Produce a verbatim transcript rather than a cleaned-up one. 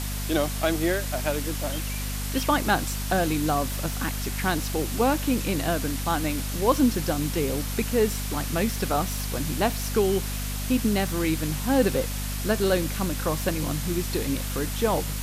you know, I'm here, I had a good time. Despite Matt's early love of active transport, working in urban planning wasn't a done deal because, like most of us, when he left school, he'd never even heard of it, let alone come across anyone who was doing it for a job.